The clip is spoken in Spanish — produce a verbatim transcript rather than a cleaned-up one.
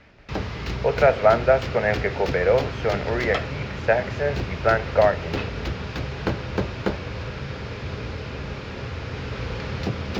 Otras bandas con el que cooperó son Uriah Heep, Saxon y Plant Garden.